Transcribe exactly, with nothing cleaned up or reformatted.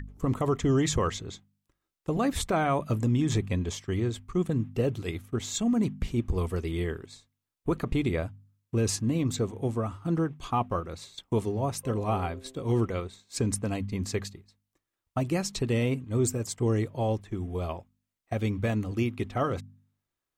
From Cover two Resources. The lifestyle of the music industry has proven deadly for so many people over the years. Wikipedia lists names of over a hundred pop artists who have lost their lives to overdose since the nineteen sixties. My guest today knows that story all too well, having been the lead guitarist